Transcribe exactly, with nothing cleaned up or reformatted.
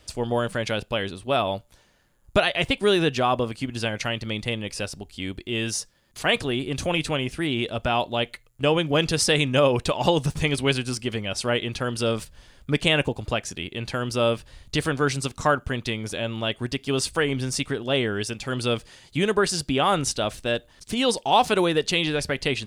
for more enfranchised players as well. But I, I think really the job of a cube designer trying to maintain an accessible cube is, frankly, in twenty twenty-three, about like knowing when to say no to all of the things Wizards is giving us, right? In terms of mechanical complexity, in terms of different versions of card printings and like ridiculous frames and secret layers, in terms of universes beyond stuff that feels off in a way that changes expectations.